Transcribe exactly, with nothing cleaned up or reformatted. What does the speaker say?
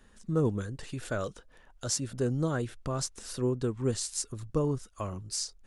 that moment he felt as if the knife passed through the wrists of both arms.